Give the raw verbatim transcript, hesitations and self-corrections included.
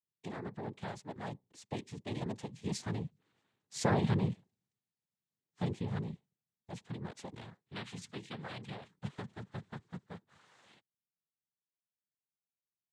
You have a broadcast that my speech has been limited. Yes, honey. Sorry, honey. Thank you, honey. That's pretty much it now. You actually speak your mind here.